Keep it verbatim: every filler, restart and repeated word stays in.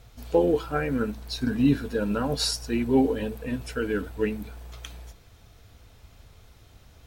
Paul Heyman to leave the announce table and enter the ring.